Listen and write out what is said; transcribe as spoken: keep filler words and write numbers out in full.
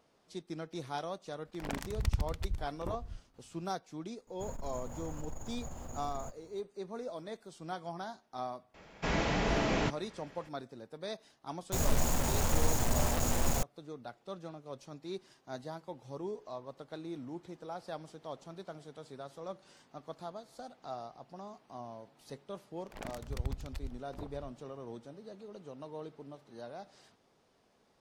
तीनोटी हार चारोटी मुदी और छटी कानर सुना चूड़ी और जो मोती एभली अनेक सुना गहना धरी चंपट मारी तेबे आम सहित जो डाक्तर जनक अच्छा जहाँ को घर गतकाली लुट होता से आम सहित अच्छा सहित सीधा सड़क कथा सर आपण सेक्टर फोर जो रोच नीलाद्री बिहार अंचल रोच जहाँकि गोटे जनगहलीपूर्ण जगह